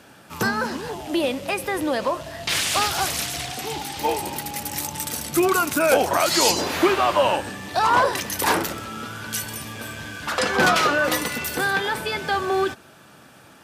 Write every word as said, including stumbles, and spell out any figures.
Oh, bien, esto es nuevo. Oh, oh. Oh. ¡Cúbranse! ¡Oh, rayos! ¡Cuidado! Oh. Oh, lo siento mucho.